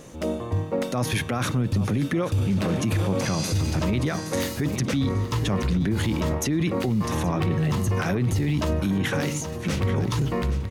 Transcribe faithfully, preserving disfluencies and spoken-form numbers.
Das besprechen wir heute im Politbüro, im Politik-Podcast von Tamedia. Heute dabei Jacqueline Büchi in Zürich und Fabian Renz auch in Zürich. Ich heiße Philipp Loser.